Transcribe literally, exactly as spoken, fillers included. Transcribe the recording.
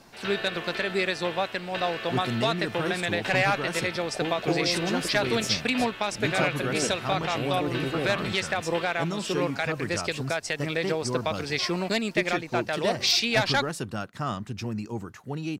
Pentru că trebuie rezolvate în mod automat toate problemele create de legea o sută patruzeci și unu și atunci primul pas pe care ar trebui să-l facă actualul guvern este abrogarea măsurilor care privesc educația din legea o sută patruzeci și unu în integralitatea lor și așa